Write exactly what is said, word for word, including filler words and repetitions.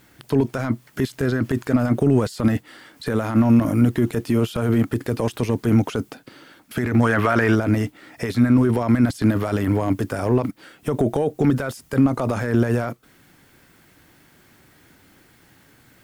tullut tähän pisteeseen pitkän ajan kuluessa, niin siellähän on nykyketjuissa hyvin pitkät ostosopimukset firmojen välillä, niin ei sinne nui vaan mennä sinne väliin, vaan pitää olla joku koukku, mitä sitten nakata heille ja